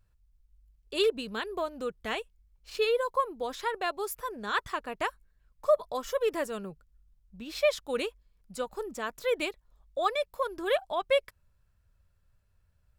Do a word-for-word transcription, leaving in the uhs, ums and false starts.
এই বিমানবন্দরটায় সেইরকম বসার ব্যবস্থা না থাকাটা খুব অসুবিধাজনক, বিশেষ করে যখন যাত্রীদের অনেকক্ষণ ধরে অপেক্ষা করতে হয়।